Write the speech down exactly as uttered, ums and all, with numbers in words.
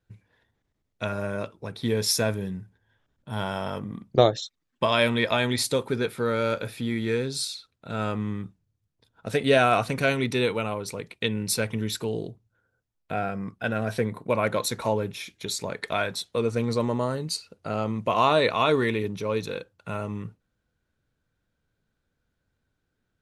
uh like year seven. Um, Nice. but I only I only stuck with it for a, a few years. Um, I think yeah, I think I only did it when I was like in secondary school. Um, and then I think when I got to college, just like I had other things on my mind. Um, but I I really enjoyed it. Um,